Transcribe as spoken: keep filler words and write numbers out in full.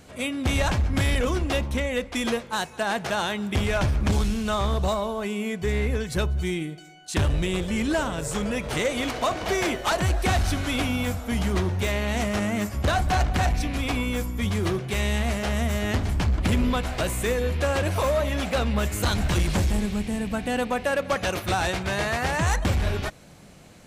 India मिळून खेळतील आता दांडिया, मुन्ना भाई देईल झप्पी, चमेली लाजून घेईल पप्पी. अरे catch me if you can, दादा catch me if you can. हिम्मत असेल तर होईल गंमत, सांगतोय butter butter butter butter butterfly man.